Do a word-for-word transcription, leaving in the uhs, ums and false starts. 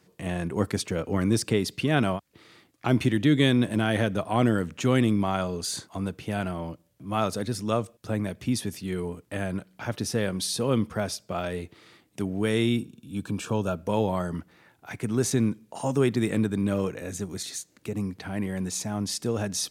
and orchestra, or in this case, piano. I'm Peter Dugan, and I had the honor of joining Miles on the piano. Miles, I just love playing that piece with you, and I have to say I'm so impressed by the way you control that bow arm. I could listen all the way to the end of the note as it was just getting tinier, and the sound still had